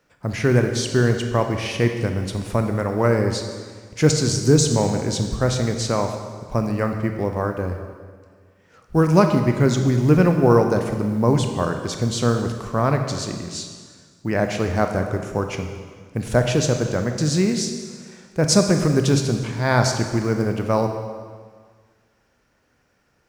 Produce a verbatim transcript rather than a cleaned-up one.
I'm sure that experience probably shaped them in some fundamental ways, just as this moment is impressing itself upon the young people of our day. We're lucky because we live in a world that for the most part is concerned with chronic disease. We actually have that good fortune. Infectious epidemic disease? That's something from the distant past if we live in a developed